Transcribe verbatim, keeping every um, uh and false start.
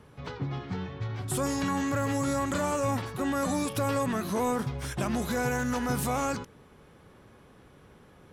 Soy un hombre muy honrado, que me gusta lo mejor. Las mujeres no me faltan.